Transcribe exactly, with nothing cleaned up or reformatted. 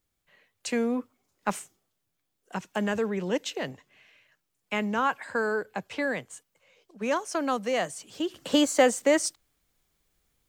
to a, a, another religion and not her appearance. We also know this. He, he says this